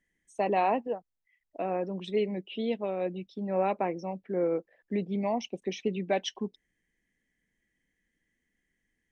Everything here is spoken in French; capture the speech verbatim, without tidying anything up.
salade. Heu, donc je vais me cuire, heu, du quinoa, par exemple, heu, le dimanche parce que je fais du batch cook